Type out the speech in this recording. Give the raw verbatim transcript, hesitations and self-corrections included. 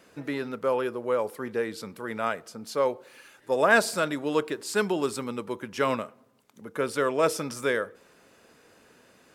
and be in the belly of the whale three days and three nights. And so the last Sunday we'll look at symbolism in the book of Jonah, because there are lessons there.